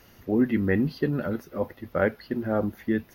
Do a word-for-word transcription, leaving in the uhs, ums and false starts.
Sowohl die Männchen als auch die Weibchen haben vier